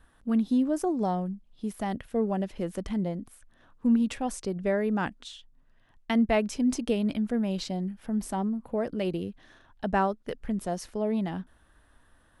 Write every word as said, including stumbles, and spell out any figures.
When he was alone, he sent for one of his attendants, whom he trusted very much, and begged him to gain information from some court lady about the Princess Florina.